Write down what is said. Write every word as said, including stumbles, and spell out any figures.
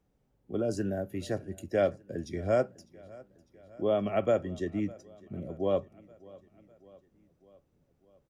ولا زلنا في شرح كتاب الجهاد، ومع باب جديد من أبواب